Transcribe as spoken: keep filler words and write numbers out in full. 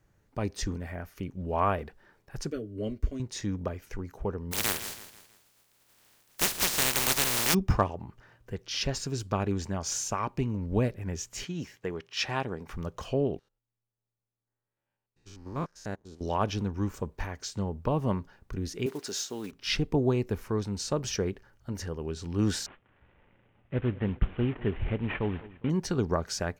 by two and a half feet wide. That's about one point two by three quarter meters. This presented him with a new problem. The chest of his body was now sopping wet, and his teeth, they were chattering from the cold. His rucksack was lodged in the roof of packed snow above him, but he was able to slowly chip away at the frozen substrate until it was loose. Everett then placed his head and shoulders into the rucksack